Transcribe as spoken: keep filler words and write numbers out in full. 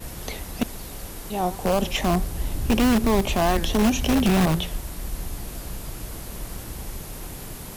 Я корчу. Или не получается, ну что делать?